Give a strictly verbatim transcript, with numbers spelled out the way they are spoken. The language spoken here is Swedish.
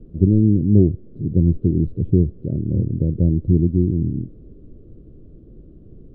mot den historiska kyrkan och den teologin